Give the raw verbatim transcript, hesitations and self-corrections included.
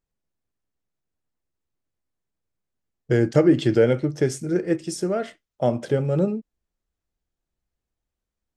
E, tabii ki dayanıklılık testinde de etkisi var. Antrenmanın